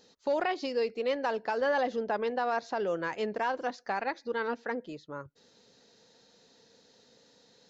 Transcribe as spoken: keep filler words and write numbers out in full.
Fou regidor i tinent d'alcalde de l'Ajuntament de Barcelona, entre altres càrrecs durant el franquisme.